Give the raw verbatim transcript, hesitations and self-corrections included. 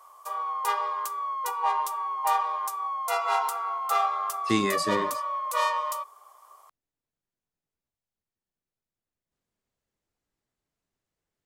Sí, ese es.